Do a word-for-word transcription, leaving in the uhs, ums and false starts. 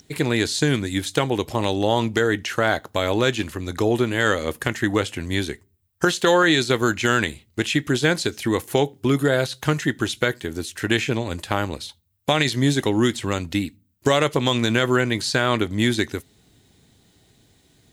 mistakenly assume that you've stumbled upon a long-buried track by a legend from the golden era of country western music. Her story is of her journey, but she presents it through a folk bluegrass country perspective that's traditional and timeless. Bonnie's musical roots run deep. Brought up among the never-ending sound of music that